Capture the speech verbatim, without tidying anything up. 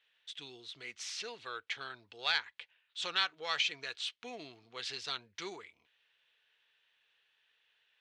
Stools made Silver turn black, so not washing that spoon was his undoing.